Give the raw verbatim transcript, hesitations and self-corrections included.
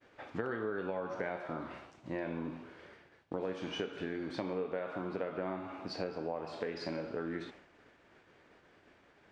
Very, very large bathroom. In relationship to some of the bathrooms that I've done, this has a lot of space in it. They're used